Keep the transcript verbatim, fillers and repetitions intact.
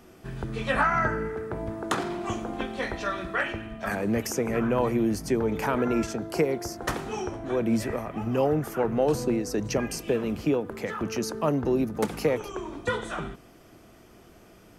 Kick it hard. Good kick, Charlie. Ready? Uh, next thing I know, he was doing combination kicks. What he's uh, known for mostly is a jump spinning heel kick, which is an unbelievable kick.